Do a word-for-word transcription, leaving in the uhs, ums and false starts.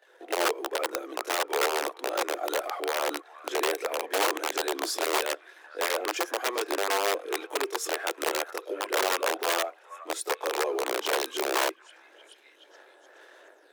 وبعدها بنتابعه ونطمئن على أحوال الجاليات العربية من الجالية المصرية. أنا شايف محمد إنه كل تصريحاتنا هناك تقول أن الأوضاع مستقرة والمجال الجوي